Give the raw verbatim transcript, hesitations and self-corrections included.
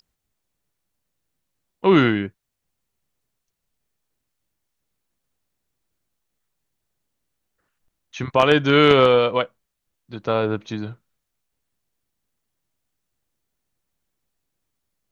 Oui, oui, oui. Tu me parlais de, euh, ouais, de ta d'habitude.